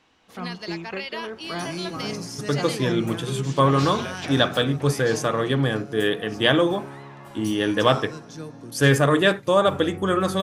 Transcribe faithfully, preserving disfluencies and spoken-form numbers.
final de la carrera y el irlandés. Cuento si el muchacho es un culpable o no, y la peli pues se desarrolla mediante el diálogo y el debate. Se desarrolla toda la película en una sola